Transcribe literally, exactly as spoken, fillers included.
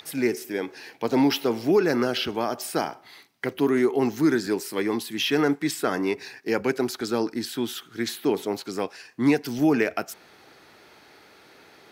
следствием, потому что воля нашего Отца, которую Он выразил в Своем Священном Писании, и об этом сказал Иисус Христос, Он сказал: «Нет воли Отца».